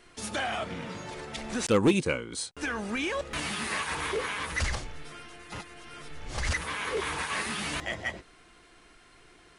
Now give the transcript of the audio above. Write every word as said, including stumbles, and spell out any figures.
Them. The Doritos. They're real?